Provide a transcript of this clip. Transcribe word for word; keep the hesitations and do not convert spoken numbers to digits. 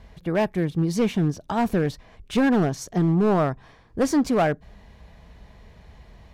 directors, musicians, authors, journalists, and more. Listen to our